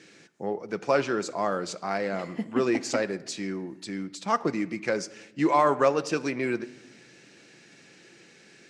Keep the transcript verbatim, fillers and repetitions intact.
Well, the pleasure is ours. I am really excited to, to, to talk with you because you are relatively new to the